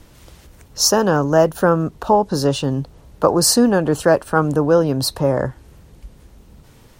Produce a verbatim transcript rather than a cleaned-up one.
Senna led from pole position, but was soon under threat from the Williams pair.